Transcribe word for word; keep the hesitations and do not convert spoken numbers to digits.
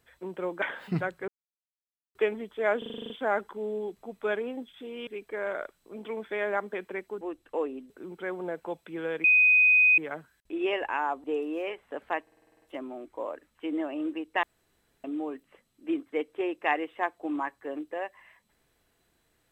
într-o gașcă, dacă putem zice așa, cu, cu părinții, adică într-un fel am petrecut o, împreună copilăria. El a idee să facem un cor și ne-au invitat mulți dintre cei care și acum cântă